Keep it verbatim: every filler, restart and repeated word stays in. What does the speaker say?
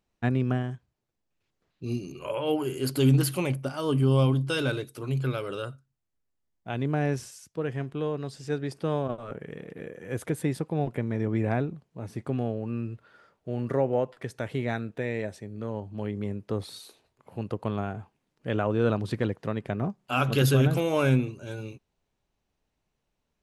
Anima. No, güey, estoy bien desconectado yo ahorita de la electrónica, la verdad. Anima es, por ejemplo, no sé si has visto, eh, es que se hizo como que medio viral, así como un, un robot que está gigante haciendo movimientos junto con la, el audio de la música electrónica, ¿no? Ah, ¿No que te se ve suena? como en, en